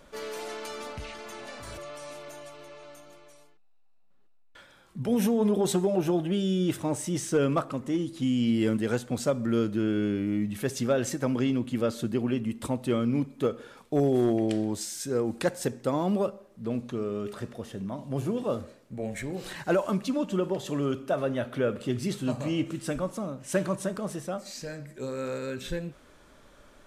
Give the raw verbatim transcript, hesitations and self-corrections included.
Bonjour, nous recevons aujourd'hui Francis Marcanté, qui est un des responsables de, du festival Settembrino qui va se dérouler du trente et un août au, au quatre septembre, donc euh, très prochainement. Bonjour. Bonjour. Alors, un petit mot tout d'abord sur le Tavania Club qui existe depuis ah. plus de cinquante ans, cinquante-cinq ans, c'est ça? cinq, euh, cinq...